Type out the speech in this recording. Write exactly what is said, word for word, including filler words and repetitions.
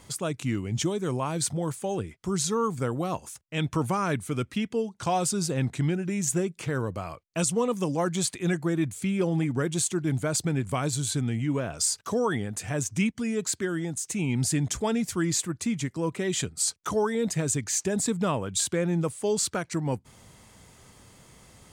like you enjoy their lives more fully, preserve their wealth, and provide for the people, causes, and communities they care about. As one of the largest integrated fee-only registered investment advisors in the U S, Corient has deeply experienced teams in twenty-three strategic locations. Corient has extensive knowledge spanning the full spectrum of